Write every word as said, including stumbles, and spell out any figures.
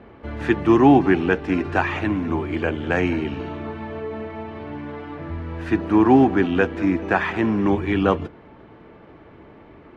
في الدروب التي تحن إلى الليل، في الدروب التي تحن إلى